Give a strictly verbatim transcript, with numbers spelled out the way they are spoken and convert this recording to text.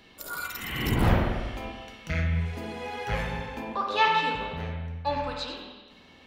O que é aquilo? Um pudim?